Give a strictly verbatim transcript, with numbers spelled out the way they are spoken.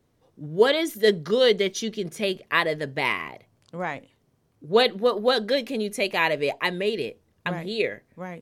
what is the good that you can take out of the bad? Right. What what what good can you take out of it? I made it. I'm right. here. Right.